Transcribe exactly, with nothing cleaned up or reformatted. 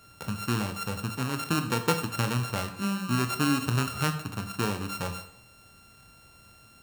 concealer process, and actually better to tell inside, you actually sometimes have to conceal a bit first.